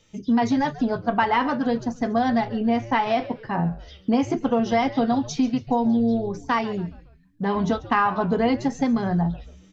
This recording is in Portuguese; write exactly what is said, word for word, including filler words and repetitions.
Imagina assim, eu trabalhava durante a semana e nessa época, nesse projeto, eu não tive como sair da onde eu estava durante a semana.